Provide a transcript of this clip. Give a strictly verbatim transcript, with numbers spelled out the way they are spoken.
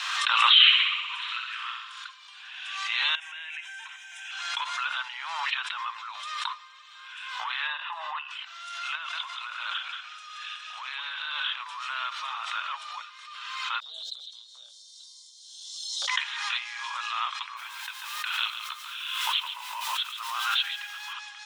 تلص يا مالك قبل أن يوجد مملوك، ويا أول لا قبل آخر، ويا آخر لا بعد أول، فذاك في ذاك أيها العقل عند منتهاك. وصلى الله وسلم على سيدنا محمد.